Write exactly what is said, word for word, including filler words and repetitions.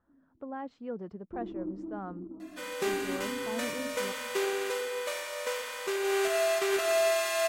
The latch yielded to the pressure of his thumb. The door silently